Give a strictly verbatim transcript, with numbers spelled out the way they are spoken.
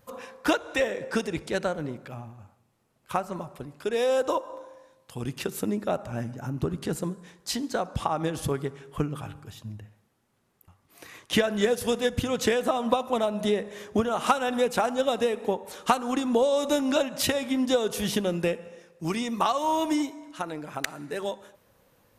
그때 그들이 깨달으니까 가슴 아프니 그래도 돌이켰으니까 다행이지, 안 돌이켰으면 진짜 파멸 속에 흘러갈 것인데, 귀한 예수 그리스도의 피로 제사함을 받고 난 뒤에 우리는 하나님의 자녀가 됐고 한 우리 모든 걸 책임져 주시는데 우리 마음이 하는 거 하나 안 되고